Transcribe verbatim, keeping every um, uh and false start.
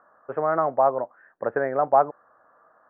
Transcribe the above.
வருஷமாக நாங்கள் பார்க்குறோம் பிரச்சனைகள்லாம் பார்க்க